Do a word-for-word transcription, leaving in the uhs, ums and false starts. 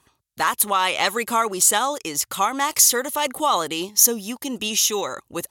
That's why every car we sell is CarMax certified quality, so you can be sure with